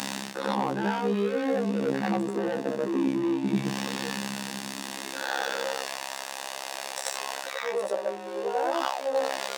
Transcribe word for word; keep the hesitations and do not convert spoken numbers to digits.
ขอหน้านี้ทำตัวปกติดีใครจะไปรู้ว่า